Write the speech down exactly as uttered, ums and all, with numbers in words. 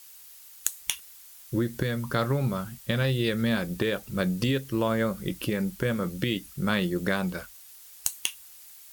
we pem karuma ena ye me adek ma diet loyo ikien pem a beach mai Uganda.